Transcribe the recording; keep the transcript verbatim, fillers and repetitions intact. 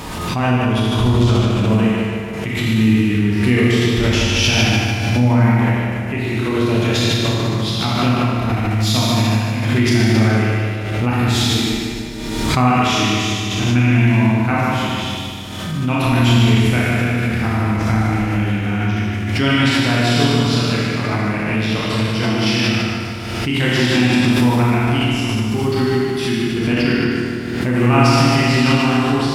High levels of cortisol in the body, it can leave you with guilt, depression, shame, more anger, it can cause digestive problems, abdominal pain, insomnia, increased anxiety, lack of sleep, heart issues, and many more health issues. Not to mention the effect that it can have on the family and early marriage. Joining us today is talking on the subject of anger is Doctor John Schimmer. He coaches men to perform at heat from the boardroom to the bedroom. Over the last ten years in online courses,